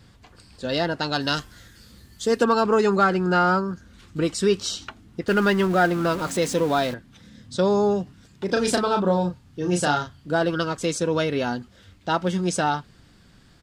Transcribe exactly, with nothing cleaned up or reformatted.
So ayan, natanggal na. So ito mga bro yung galing ng brake switch. Ito naman yung galing ng accessory wire. So itong isa mga bro, yung isa galing ng accessory wire yan. Tapos yung isa